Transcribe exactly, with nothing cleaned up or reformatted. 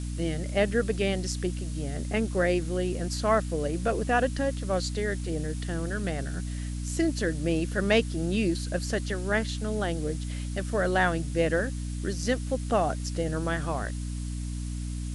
Then Edra began to speak again, and gravely and sorrowfully, but without a touch of austerity in her tone or manner, censured me for making use of such irrational language and for allowing bitter, resentful thoughts to enter my heart.